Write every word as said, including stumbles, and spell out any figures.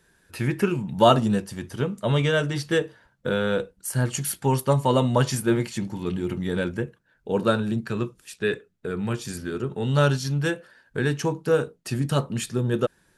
Twitter var, yine Twitter'ım ama genelde işte e, Selçuk Sports'tan falan maç izlemek için kullanıyorum genelde. Oradan link alıp işte e, maç izliyorum. Onun haricinde öyle çok da tweet atmışlığım ya da